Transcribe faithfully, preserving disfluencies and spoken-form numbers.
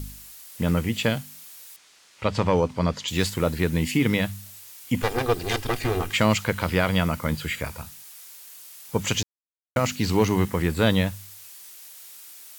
Mianowicie pracował od ponad trzydziestu lat w jednej firmie i pewnego dnia trafił na książkę Kawiarnia na końcu świata. Po przeczytaniu książki złożył wypowiedzenie